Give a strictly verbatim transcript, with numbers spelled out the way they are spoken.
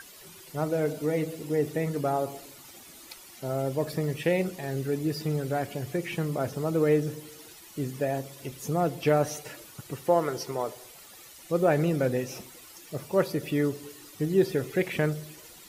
Another great, great thing about uh, Vox single chain and reducing your drivetrain friction by some other ways is that it's not just a performance mode. What do I mean by this? Of course, if you reduce your friction,